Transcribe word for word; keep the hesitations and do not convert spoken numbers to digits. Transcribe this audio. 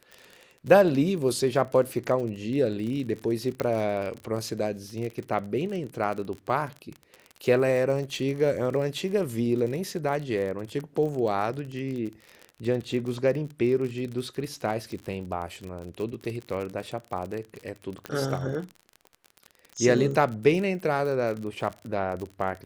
Dali você já pode ficar um dia ali, depois ir para uma cidadezinha que está bem na entrada do parque, que ela era antiga, era uma antiga vila, nem cidade era, um antigo povoado de, de antigos garimpeiros de, dos cristais que tem embaixo, na, em todo o território da Chapada é, é tudo cristal. Aham, E ali sim. tá bem na entrada da- do, cha- da- do parque